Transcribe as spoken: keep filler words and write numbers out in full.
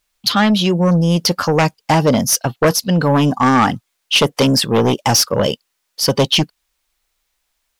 Sometimes you will need to collect evidence of what's been going on should things really escalate, so that you